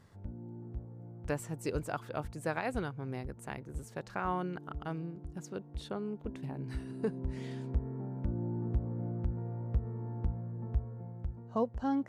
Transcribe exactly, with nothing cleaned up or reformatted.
Das hat sie uns auch auf dieser Reise noch mal mehr gezeigt. Dieses Vertrauen, ähm, das wird schon gut werden. Hope Punk